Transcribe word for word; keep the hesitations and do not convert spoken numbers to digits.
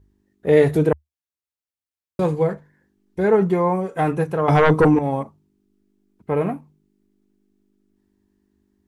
Eh, estoy trabajando en software, pero yo antes trabajaba como, ¿perdona?